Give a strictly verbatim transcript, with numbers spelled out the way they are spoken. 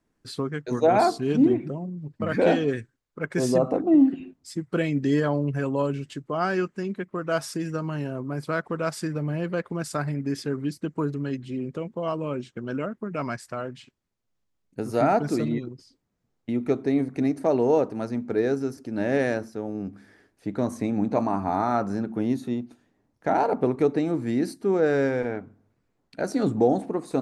Pessoa que acordou Exato, cedo, sim. então, para que, para que se, Exatamente. se prender a um relógio tipo, ah, eu tenho que acordar às seis da manhã, mas vai acordar às seis da manhã e vai começar a render serviço depois do meio-dia. Então, qual a lógica? É melhor acordar mais tarde. Eu fico Exato, pensando e, nisso. e o que eu tenho, que nem tu falou, tem umas empresas que, né, são, ficam assim, muito amarradas indo com isso, e, cara, pelo que eu tenho visto, é, é assim, os bons profissionais